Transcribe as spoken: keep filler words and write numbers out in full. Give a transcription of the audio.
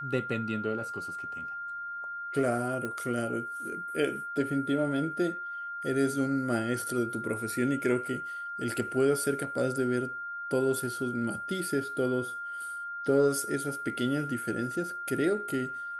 dependiendo de las cosas que tenga. Claro, claro. Eh, eh, definitivamente eres un maestro de tu profesión y creo que el que pueda ser capaz de ver todos esos matices, todos, todas esas pequeñas diferencias, creo que